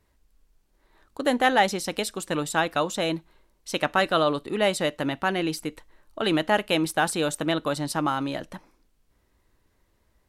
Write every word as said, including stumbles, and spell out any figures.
Kuten tällaisissa keskusteluissa aika usein, sekä paikalla ollut yleisö että me panelistit olimme tärkeimmistä asioista melkoisen samaa mieltä.